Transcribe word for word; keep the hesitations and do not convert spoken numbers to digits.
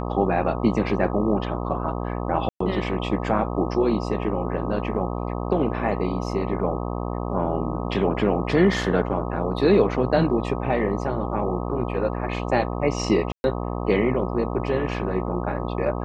投白吧，毕竟是在公共场合哈，然后就是去抓捕捉一些这种人的这种动态的一些这种嗯这种这种真实的状态。我觉得有时候单独去拍人像的话，我更觉得他是在拍写真，给人一种特别不真实的一种感觉。